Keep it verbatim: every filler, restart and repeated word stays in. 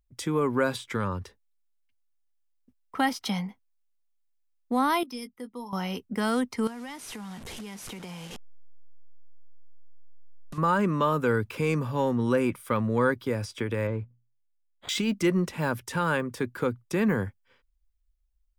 to a restaurant. Question. Why did the boy go to a restaurant yesterday? My mother came home late from work yesterday. She didn't have time to cook dinner.